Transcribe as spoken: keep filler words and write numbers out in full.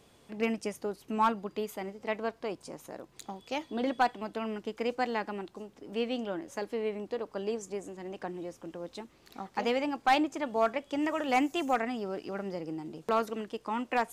Green చేస్తూ small బుటీస్ అనేది thread work తో ఇచ్చేసారు. ఓకే, మిడిల్ పార్ట్ మొత్తం మనకి క్రీపర్ లాగా మనకు వీవింగ్ లోనే సెల్ఫీ వీవింగ్ తో ఒక లీవ్స్ డిజైన్స్ అనేది కంటిన్యూ చేసుకుంటూ వచ్చాం. అదే విధంగా పైన ఇచ్చిన బార్డర్ కింద కూడా లెంతీ బార్డర్ అనేది ఇవ్వడం జరిగిందండి. బ్లౌజ్ మనకి కాంట్రాస్ట్